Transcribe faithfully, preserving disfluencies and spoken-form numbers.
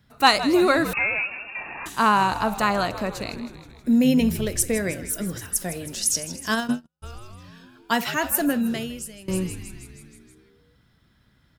but newer uh, of dialect coaching. Meaningful experience. Oh, that's very interesting. Um, I've had some amazing